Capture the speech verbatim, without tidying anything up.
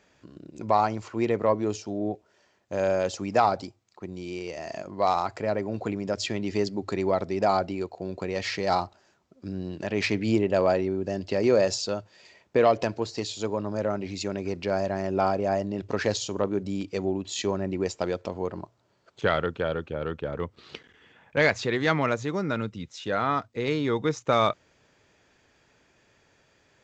va a influire proprio su, eh, sui dati, quindi eh, va a creare comunque limitazioni di Facebook riguardo i dati, o comunque riesce a mh, recepire da vari utenti iOS, però al tempo stesso secondo me era una decisione che già era nell'aria e nel processo proprio di evoluzione di questa piattaforma. Chiaro, chiaro, chiaro, chiaro. Ragazzi, arriviamo alla seconda notizia e io questa